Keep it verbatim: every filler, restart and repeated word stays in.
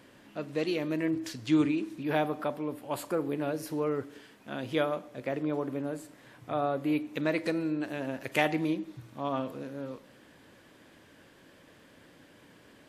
a very eminent jury. You have a couple of Oscar winners who are uh, here, Academy Award winners. Uh, the American uh, Academy, uh, uh,